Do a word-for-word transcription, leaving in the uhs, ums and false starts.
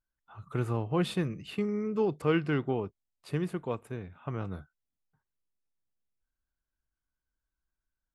아, 그래서 훨씬 힘도 덜 들고 재밌을 것 같아, 하면은.